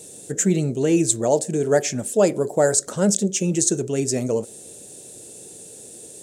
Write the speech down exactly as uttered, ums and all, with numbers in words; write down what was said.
Retreating blades relative to the direction of flight requires constant changes to the blade's angle of